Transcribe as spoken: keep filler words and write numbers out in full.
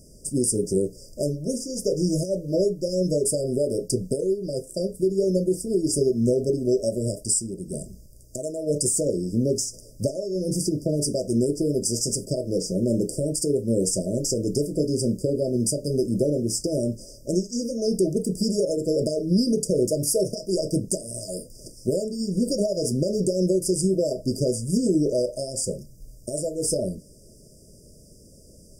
researcher, and wishes that he had more downvotes on Reddit to bury my funk video number three so that nobody will ever have to see it again. I don't know what to say. He makes valid and interesting points about the nature and existence of cognition and the current state of neuroscience and the difficulties in programming something that you don't understand, and he even made a Wikipedia article about nematodes. I'm so happy I could die. Randy, you could have as many downvotes as you want because you are awesome. As I was saying,